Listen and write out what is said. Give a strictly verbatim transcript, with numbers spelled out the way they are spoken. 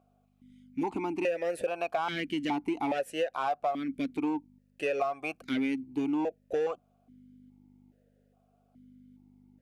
मुख्यमंत्री हेमंत सोरेन ने कहा है कि जाति आवासीय आय प्रमाण पत्रों के लंबित आवेदनों को